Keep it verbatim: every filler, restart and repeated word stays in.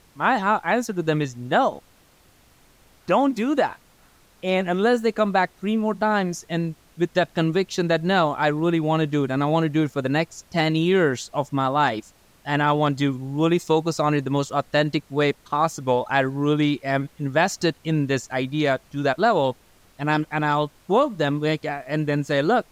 My answer to them is no. Don't do that. And unless they come back three more times and with that conviction that, no, I really want to do it and I want to do it for the next ten years of my life and I want to really focus on it the most authentic way possible. I really am invested in this idea to that level. And I'm and I'll quote them and then say, look,